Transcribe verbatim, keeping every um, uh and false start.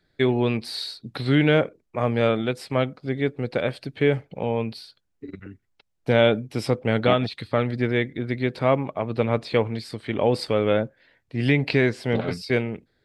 und Grüne haben ja letztes Mal regiert mit der F D P und Mhm. der, das hat mir ja gar nicht gefallen, wie die re- regiert haben, aber dann hatte ich auch nicht so viel Auswahl, weil die Linke ist mir ein Ja. bisschen